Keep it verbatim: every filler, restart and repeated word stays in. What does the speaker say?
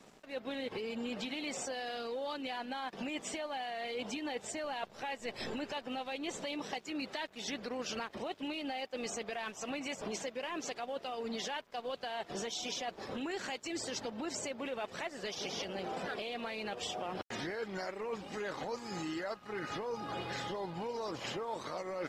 Были, не делились он и она. Мы целая, единая, целая Абхазия. Мы как на войне стоим, хотим и так и жить дружно. Вот мы на этом и собираемся. Мы здесь не собираемся кого-то унижать, кого-то защищать. Мы хотим, чтобы мы все были в Абхазии защищены. Эй, мои напшва. Народ приходит, я пришел, чтобы было все хорошо.